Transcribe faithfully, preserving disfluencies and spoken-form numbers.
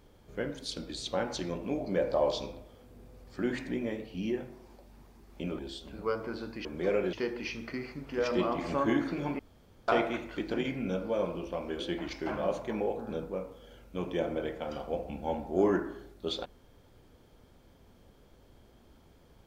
fünfzehn bis zwanzig und noch mehr tausend Flüchtlinge hier hinlöst. Das waren also die mehrere städtischen Küchen, die, die städtischen Anfang Küchen haben täglich betrieben, nicht wahr? Und das haben wir sehr schön aufgemacht, nicht wahr? Nur die Amerikaner haben, haben wohl das